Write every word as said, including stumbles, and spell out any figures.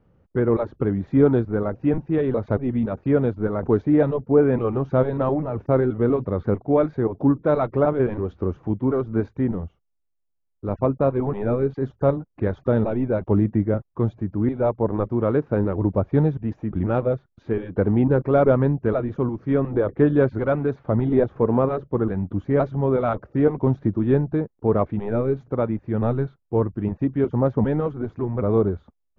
Pero las previsiones de la ciencia y las adivinaciones de la poesía no pueden o no saben aún alzar el velo tras el cual se oculta la clave de nuestros futuros destinos. La falta de unidades es tal, que hasta en la vida política, constituida por naturaleza en agrupaciones disciplinadas, se determina claramente la disolución de aquellas grandes familias formadas por el entusiasmo de la acción constituyente, por afinidades tradicionales, por principios más o menos deslumbradores.